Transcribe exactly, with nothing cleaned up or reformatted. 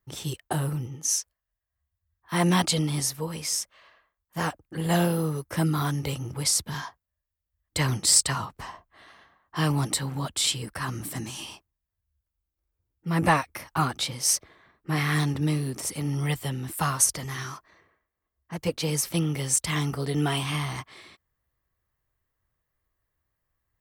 he owns. I imagine his voice, that low, commanding whisper. Don't stop. I want to watch you come for me. My back arches. My hand moves in rhythm faster now. I picture his fingers tangled in my hair,